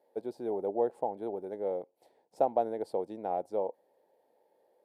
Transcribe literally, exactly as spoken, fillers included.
就是我的 work phone， 就是我的那个上班的那个手机拿了之后，